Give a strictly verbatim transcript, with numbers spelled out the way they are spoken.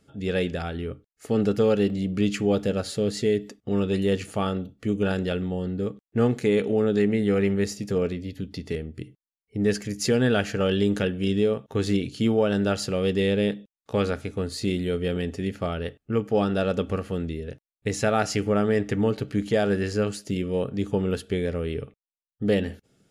di Ray Dalio, fondatore di Bridgewater Associates, uno degli hedge fund più grandi al mondo, nonché uno dei migliori investitori di tutti i tempi. In descrizione lascerò il link al video, così chi vuole andarselo a vedere, cosa che consiglio ovviamente di fare, lo può andare ad approfondire e sarà sicuramente molto più chiaro ed esaustivo di come lo spiegherò io. Bene,